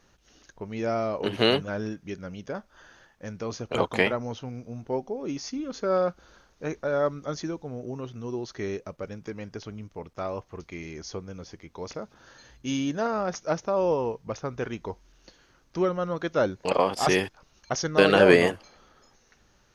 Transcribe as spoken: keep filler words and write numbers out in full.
comida Ujú. original vietnamita. Entonces, pues Ok. compramos un, un poco y sí, o sea, eh, am, han sido como unos noodles que aparentemente son importados porque son de no sé qué cosa. Y nada, ha, ha estado bastante rico. ¿Tú, hermano, qué tal? Oh, ¿Has, sí. has cenado Suena ya o no? bien.